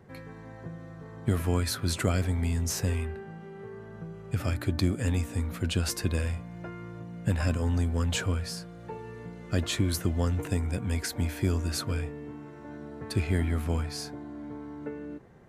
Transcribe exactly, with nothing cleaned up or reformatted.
Your voice was driving me insane. If I could do anything for just today, and had only one choice, I'd choose the one thing that makes me feel this way, to hear your voice.